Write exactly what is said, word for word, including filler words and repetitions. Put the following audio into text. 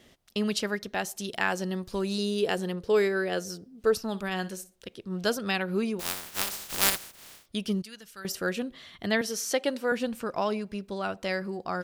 in whichever capacity, as an employee, as an employer, as personal brand, as, like, it doesn't matter who you are. You can do the first version. And there's a second version for all you people out there who are